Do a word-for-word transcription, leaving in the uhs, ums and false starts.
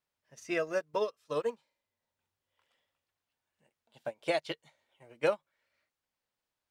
I see a lead bullet floating. If I can catch it. Here we go.